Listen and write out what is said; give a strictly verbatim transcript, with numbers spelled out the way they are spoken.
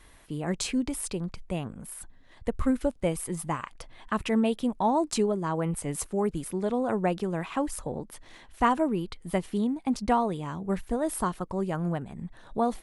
are two distinct things. The proof of this is that, after making all due allowances for these little irregular households, Favourite, Zéphine, and Dahlia were philosophical young women, while